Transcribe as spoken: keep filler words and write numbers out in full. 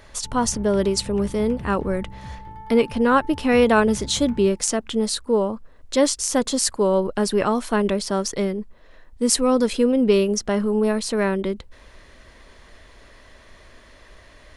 possibilities from within outward, and it cannot be carried on as it should be except in a school, just such a school as we all find ourselves in, this world of human beings by whom we are surrounded.